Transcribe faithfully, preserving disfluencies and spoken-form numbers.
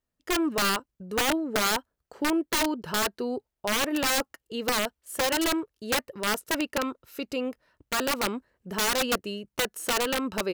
एकं वा द्वौ वा खूंटौ धातु ओरलॉक इव सरलं यत् वास्तविकं फिटिंग् पलवं धारयति तत् सरलं भवेत्।